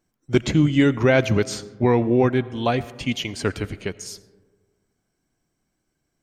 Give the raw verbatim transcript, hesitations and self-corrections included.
The two-year graduates were awarded life teaching certificates.